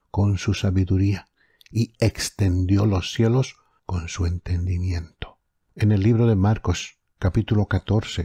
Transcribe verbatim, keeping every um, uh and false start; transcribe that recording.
con su sabiduría y extendió los cielos con su entendimiento. En el libro de Marcos, capítulo catorce,